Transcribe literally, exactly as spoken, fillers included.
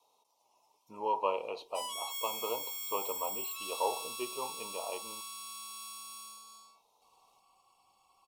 Nur weil es beim Nachbarn brennt, sollte man nicht die Rauchentwicklung in der eigenen